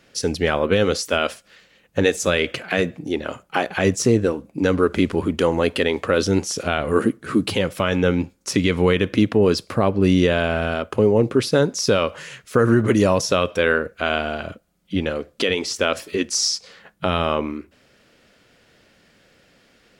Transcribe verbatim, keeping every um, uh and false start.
sends me Alabama stuff. And it's like, I, you know, I, I'd say the number of people who don't like getting presents uh, or who, who can't find them to give away to people is probably uh, zero point one percent. So for everybody else out there, uh, you know, getting stuff, it's, um,